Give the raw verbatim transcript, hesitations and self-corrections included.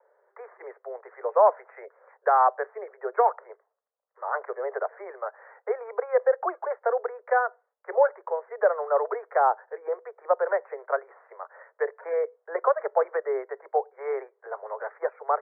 tantissimi spunti filosofici, da persino i videogiochi, ma anche ovviamente da film e libri, e per cui questa rubrica, che molti considerano una rubrica riempitiva, per me è centralissima, perché le cose che poi vedete, tipo ieri la monografia su Mark